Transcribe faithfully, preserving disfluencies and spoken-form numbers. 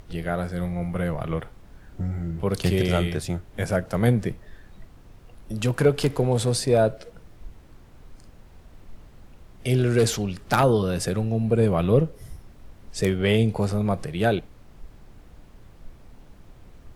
llegar a ser un hombre de valor. Mm, Porque, qué interesante, sí. Exactamente. Yo creo que como sociedad, el resultado de ser un hombre de valor se ve en cosas materiales.